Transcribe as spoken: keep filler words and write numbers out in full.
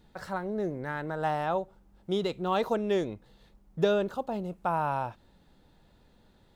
ครั้งหนึ่งนานมาแล้วมีเด็กน้อยคนหนึ่งเดินเข้าไปในป่า